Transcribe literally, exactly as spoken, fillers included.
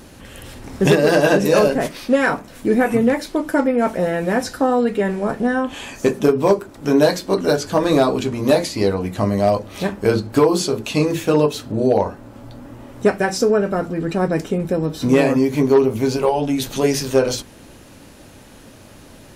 Is it, is it, okay. Now, you have your next book coming up, and that's called, again, what now? It, the book, the next book that's coming out, which will be next year, it'll be coming out, yep. is Ghosts of King Philip's War. Yep, that's the one about, we were talking about King Philip's War. Yeah, and you can go to visit all these places that are